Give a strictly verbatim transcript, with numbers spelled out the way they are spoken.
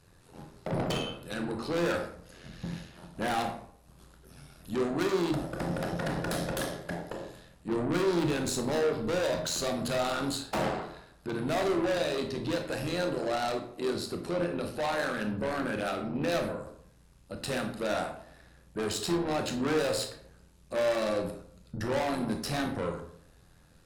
And we're clear. Now, you'll read, you'll read in some old books sometimes that another way to get the handle out is to put it in the fire and burn it out. Never attempt that. There's too much risk of drawing the temper